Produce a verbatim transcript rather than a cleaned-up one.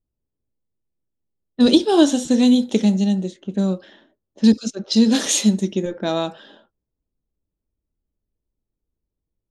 でも今はさすがにって感じなんですけど、それこそ中学生ん時とかは